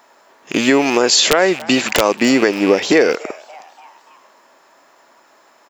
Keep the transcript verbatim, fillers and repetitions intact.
You must try Beef Galbi when you are here.